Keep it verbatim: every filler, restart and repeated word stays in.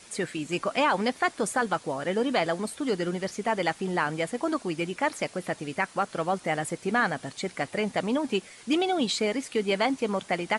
fisico e ha un effetto salvacuore, lo rivela uno studio dell'Università della Finlandia, secondo cui dedicarsi a questa attività quattro volte alla settimana per circa trenta minuti diminuisce il rischio di eventi e mortalità